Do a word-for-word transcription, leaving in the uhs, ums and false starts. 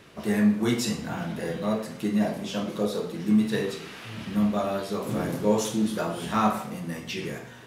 them waiting and uh, not gaining admission because of the limited numbers of uh, law schools that we have in Nigeria.